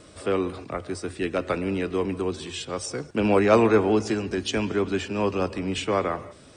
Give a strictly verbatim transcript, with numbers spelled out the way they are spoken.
Fel ar trebui să fie gata în iunie două mii douăzeci și șase. Memorialul Revoluției în decembrie optzeci și nouă de la Timișoara